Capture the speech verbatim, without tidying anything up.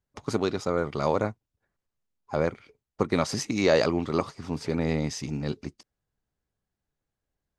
Poco se podría saber la hora. A ver, porque no sé si hay algún reloj que funcione sin el...